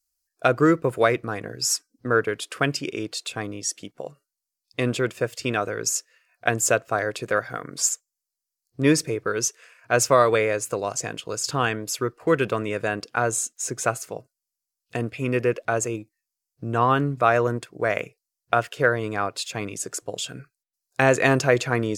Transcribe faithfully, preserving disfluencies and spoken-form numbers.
A group of white miners murdered twenty-eight Chinese people, injured fifteen others, and set fire to their homes. Newspapers, as far away as the Los Angeles Times, reported on the event as successful and painted it as a non-violent way of carrying out Chinese expulsion. As anti-Chinese